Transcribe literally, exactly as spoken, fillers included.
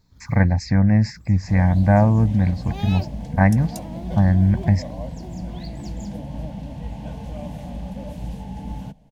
relaciones que se han dado en los últimos años han